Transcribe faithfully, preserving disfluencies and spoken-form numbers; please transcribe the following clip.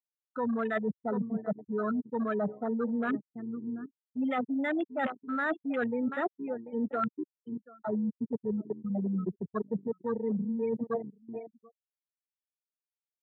como la descalificación, como las calumnias y las dinámicas más violentas, entonces, ahí sí se tiene que poner límite, porque se corre el riesgo, el riesgo